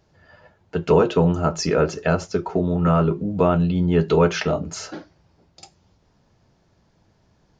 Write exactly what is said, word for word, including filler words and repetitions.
Bedeutung hat sie als erste kommunale U-Bahn-Linie Deutschlands.